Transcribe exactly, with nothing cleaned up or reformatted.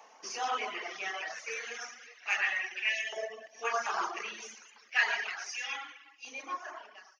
energía traseros, para fuerza motriz, calefacción y demás aplicaciones.